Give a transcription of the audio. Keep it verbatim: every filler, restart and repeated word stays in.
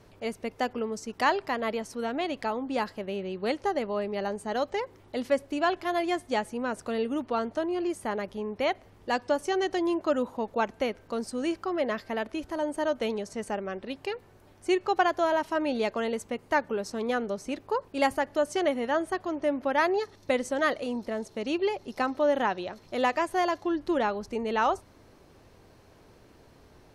El espectáculo musical Canarias Sudamérica, un viaje de ida y vuelta de Bohemia a Lanzarote, el Festival Canarias Jazz y más con el grupo Antonio Lizana Quintet, la actuación de Toñín Corujo Cuartet con su disco homenaje al artista lanzaroteño César Manrique, circo para toda la familia con el espectáculo Soñando Circo y las actuaciones de danza contemporánea, personal e intransferible y Campo de Rabia. En la Casa de la Cultura Agustín de la Hoz